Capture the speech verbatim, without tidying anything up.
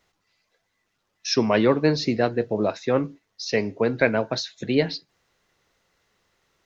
Su mayor densidad de población se encuentra en aguas frías